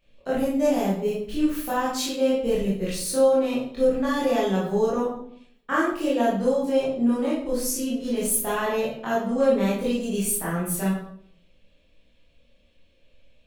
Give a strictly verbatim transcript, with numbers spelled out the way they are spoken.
renderebbe più facile per le persone tornare al lavoro anche laddove non è possibile stare a due metri di distanza.